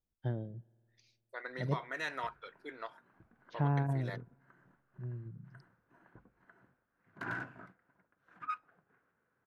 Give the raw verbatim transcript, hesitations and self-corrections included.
เออแต่มันมีอันนี้ความไม่แน่นอนเกิดขึ้นเนาะพอใช่มาเป็นฟรีแลนซ์อืม